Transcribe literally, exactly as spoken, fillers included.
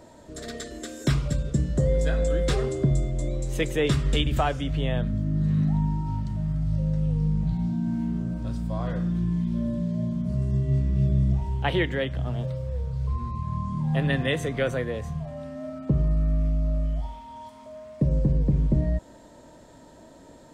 Seven, three, four? Six, eight, eighty-five B P M. That's fire. I hear Drake on it. Mm. And then this, it goes like this.